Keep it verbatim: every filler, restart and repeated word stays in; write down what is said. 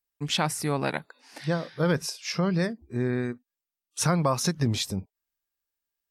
şahsi olarak. Ya evet, şöyle e, sen bahset demiştin.